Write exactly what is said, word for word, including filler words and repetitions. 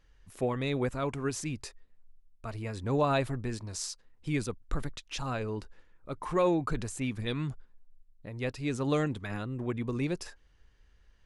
for me without a receipt. But he has no eye for business. He is a perfect child. A crow could deceive him. And yet he is a learned man, would you believe it?